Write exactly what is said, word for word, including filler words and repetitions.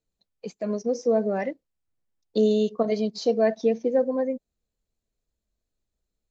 Estamos no sul agora. E quando a gente chegou aqui, eu fiz algumas